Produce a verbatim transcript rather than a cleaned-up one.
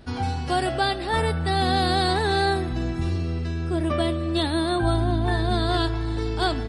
Korban harta, korban nyawa.